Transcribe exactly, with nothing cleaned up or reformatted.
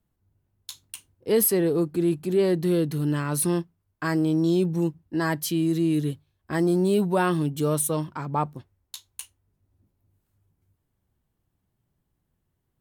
Esere okirikiri edo edo n'azụ anyịnya ibu na-acha ire ire. Anyịnya ibu ahụ ji ọsọ agbapụ.